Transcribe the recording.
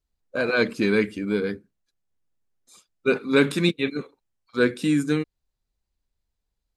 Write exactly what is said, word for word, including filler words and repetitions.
Ha, Rocky, Rocky direkt. Ra- Rocky'nin yeni Rocky izlemiş.